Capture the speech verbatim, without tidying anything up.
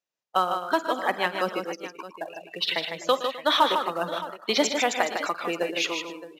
Uh, because those auntie uncles, they don't speak like English Chinese, so not how they converse. They just press like the calculator to show you.